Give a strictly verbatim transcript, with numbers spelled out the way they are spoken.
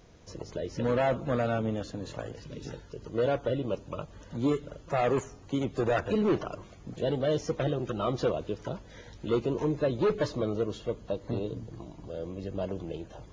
इसलाई मुराद मौलाना अमीन हसन इसलाई सकते। तो मेरा पहली मरतबा ये तारुफ की इब्तिदा है, इल्मी तारुफ, यानी मैं इससे पहले उनके नाम से वाकिफ था, लेकिन उनका ये पस मंजर उस वक्त तक मुझे मालूम नहीं था।